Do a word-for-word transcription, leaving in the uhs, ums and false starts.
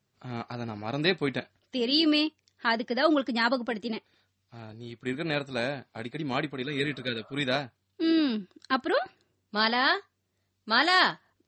அத நான் மறந்தே போயிட்டேன். தெரியுமே, அதுக்குதான் உங்களுக்கு ஞாபகப்படுத்தினேன். நீ இப்படி இருக்கிற நேரத்துல அடிக்கடி மாடிப்படியில ஏறிட்டு இருக்காத, புரியுதா? ம். அப்புறம் மாலா மாலா